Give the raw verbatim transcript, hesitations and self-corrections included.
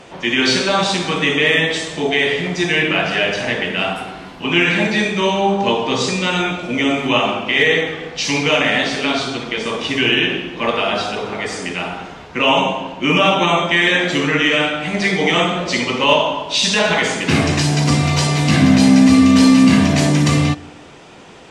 드디어 신랑 신부님의 축복의 행진을 맞이할 차례입니다. 오늘 행진도 더욱더 신나는 공연과 함께 중간에 신랑 신부님께서 길을 걸어다 가시도록 하겠습니다. 그럼 음악과 함께 두 분을 위한 행진 공연 지금부터 시작하겠습니다.